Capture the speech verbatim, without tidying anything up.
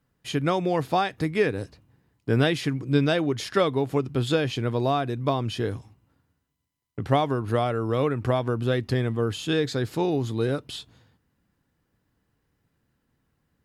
should no more fight to get it than they should than they would struggle for the possession of a lighted bombshell. The Proverbs writer wrote in Proverbs eighteen and verse six, a fool's lips